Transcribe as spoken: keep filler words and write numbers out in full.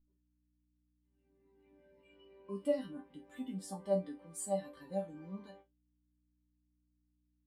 Au terme de plus d'une centaine de concerts à travers le monde,